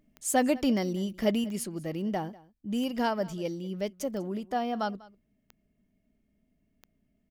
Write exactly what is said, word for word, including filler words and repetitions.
ಸಗಟಿನಲ್ಲಿ ಖರೀದಿಸುವುದರಿಂದ ದೀರ್ಘಾವಧಿಯಲ್ಲಿ ವೆಚ್ಚದ ಉಳಿತಾಯವಾಗು